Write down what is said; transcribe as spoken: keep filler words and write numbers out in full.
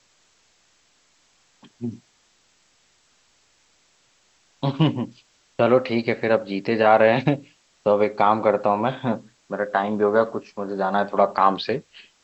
चलो ठीक है, फिर अब जीते जा रहे हैं। तो अब एक काम करता हूँ मैं, मेरा टाइम भी हो गया, कुछ मुझे जाना है थोड़ा काम से।